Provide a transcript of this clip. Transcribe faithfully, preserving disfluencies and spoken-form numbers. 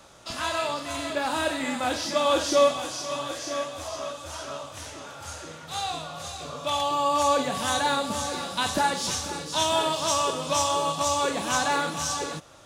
حرامی به حریمش باشو وای حرم آتش آب وای حرم